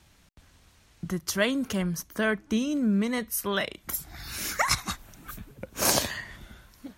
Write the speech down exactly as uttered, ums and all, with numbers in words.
The train came thirteen minutes late.